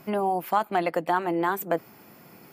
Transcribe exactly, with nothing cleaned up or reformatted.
انه فاطمه اللي قدام الناس بد